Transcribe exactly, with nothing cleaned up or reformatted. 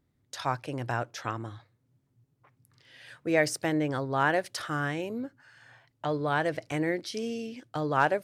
talking about trauma. We are spending a lot of time, a lot of energy, a lot of